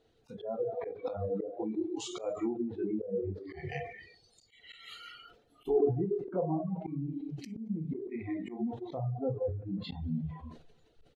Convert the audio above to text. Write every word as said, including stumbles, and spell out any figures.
तजारत करता है या कोई उसका जो भी जरिया है, तो रिज़्क़ कमाने की तीन नीयतें हैं जो मुस्तहज़र रहनी चाहिए।